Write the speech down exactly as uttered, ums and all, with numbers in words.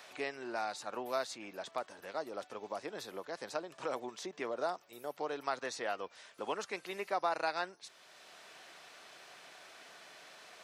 que en las arrugas y las patas de gallo. Las preocupaciones es lo que hacen, salen por algún sitio, ¿verdad? Y no por el más deseado. Lo bueno es que en Clínica Barragán